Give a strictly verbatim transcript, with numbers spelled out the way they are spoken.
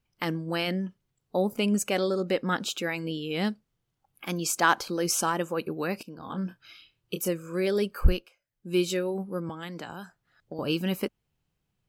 And when all things get a little bit much during the year and you start to lose sight of what you're working on, it's a really quick visual reminder, or even if it's